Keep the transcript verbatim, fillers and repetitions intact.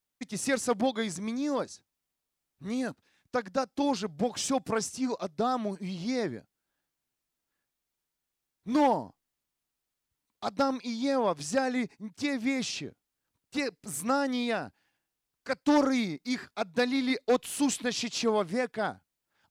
сердце Бога изменилось? Нет. Тогда тоже Бог все простил Адаму и Еве. Но Адам и Ева взяли те вещи, те знания, которые их отдалили от сущности человека.